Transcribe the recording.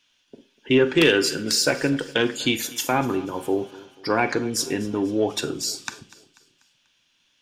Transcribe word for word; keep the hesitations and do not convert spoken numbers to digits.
He appears in the second O'Keefe family novel "Dragons in the Waters".